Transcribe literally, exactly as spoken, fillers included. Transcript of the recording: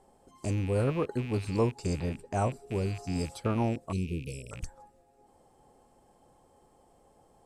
And wherever it was located, Alf was the eternal underdog.